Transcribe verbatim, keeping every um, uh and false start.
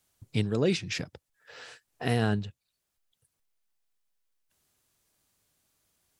in relationship. And